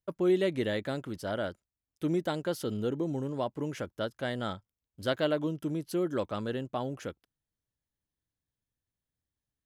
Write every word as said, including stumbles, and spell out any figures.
पयल्या गिरायकांक विचारात, तुमी तांकां संदर्भ म्हणून वापरूंक शकतात काय ना, जाका लागून तुमी चड लोकांमेरेन पावूंक शक